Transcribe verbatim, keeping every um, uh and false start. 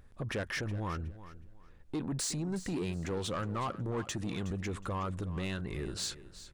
Objection one. It would seem that the angels are not more to the image of God than man is.